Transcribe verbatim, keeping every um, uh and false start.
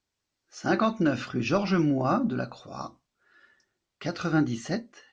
cinquante-neuf rue Georges Moy de la Croix, quatre-vingt-dix-sept